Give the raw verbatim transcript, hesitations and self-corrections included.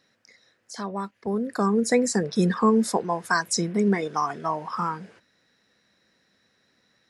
籌劃本港精神健康服務發展的未來路向